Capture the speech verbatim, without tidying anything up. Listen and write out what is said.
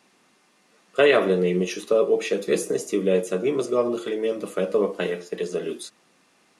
Проявленное ими чувство общей ответственности является одним из главных элементов этого проекта резолюции.